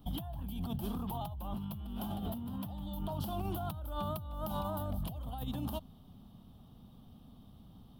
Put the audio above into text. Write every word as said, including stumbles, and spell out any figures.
Елгигідір бабам ұлытау шыңдары торғайдың